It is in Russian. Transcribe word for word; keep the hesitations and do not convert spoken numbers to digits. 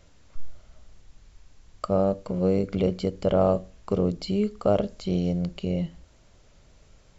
как выглядит рак груди картинки